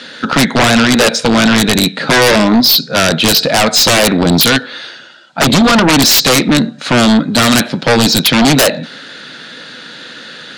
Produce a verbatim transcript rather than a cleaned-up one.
Creek Winery, that's the winery that he co-owns uh, just outside Windsor. I do want to read a statement from Dominic Fapoli's attorney that